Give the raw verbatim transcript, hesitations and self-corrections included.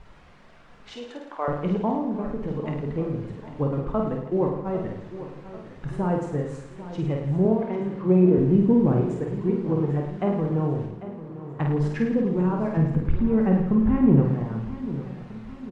She took part in all marketable entertainment, whether public or private. Besides this, she had more and greater legal rights than a Greek woman had ever known, and was treated rather as the peer and companion of man.